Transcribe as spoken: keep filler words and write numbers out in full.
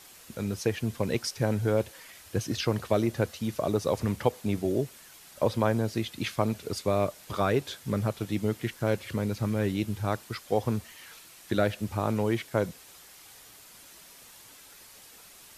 eine Session von extern hört, das ist schon qualitativ alles auf einem Top-Niveau aus meiner Sicht. Ich fand, es war breit, man hatte die Möglichkeit, ich meine, das haben wir jeden Tag besprochen, vielleicht ein paar Neuigkeiten